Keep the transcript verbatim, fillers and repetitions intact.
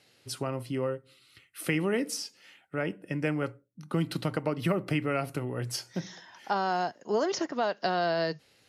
It's one of your favorites, right? And then we're going to talk about your paper afterwards. uh, well, let me talk about uh,